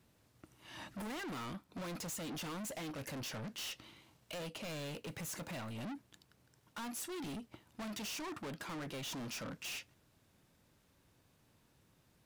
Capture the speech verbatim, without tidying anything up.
Grandma went to Saint John's Anglican Church, aka Episcopalian. Aunt Sweetie went to Shortwood Congregational Church.